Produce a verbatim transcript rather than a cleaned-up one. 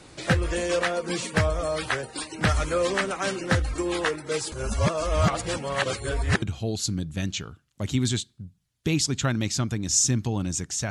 الغيرة بشفافه معلول عنك قول بس بضاعك مركز. Wholesome adventure. Like he was just basically trying to make something as simple and as accessible